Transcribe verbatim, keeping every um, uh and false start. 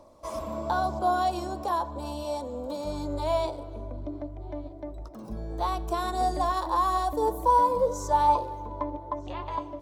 Oh boy, you got me in a minute. That kind of love at first sight.